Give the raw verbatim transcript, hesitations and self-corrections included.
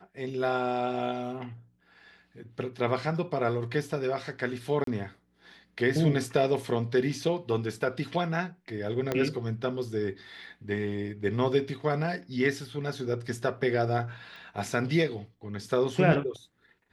en la eh, tra- trabajando para la Orquesta de Baja California, que es un Uh, estado fronterizo donde está Tijuana, que alguna vez sí. comentamos de, de, de no de Tijuana, y esa es una ciudad que está pegada a San Diego, con Estados Claro. Unidos.